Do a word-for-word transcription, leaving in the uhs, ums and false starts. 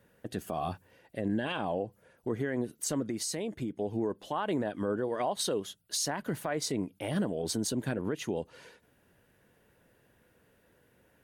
Antifa. And now we're hearing some of these same people who were plotting that murder were also sacrificing animals in some kind of ritual.